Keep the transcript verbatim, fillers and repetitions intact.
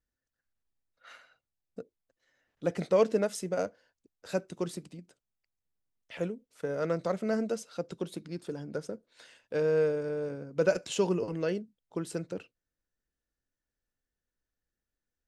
لكن طورت نفسي بقى، خدت كورس جديد حلو. فانا انت عارف انها هندسه، خدت كورس جديد في الهندسه. أه بدات شغل اونلاين كول سنتر.